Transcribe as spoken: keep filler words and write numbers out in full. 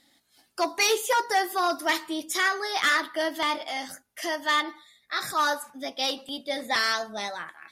Gobeithio dy fod wedi talu ar gyfer y cyfan achos fe gei di dy ddal fel arall.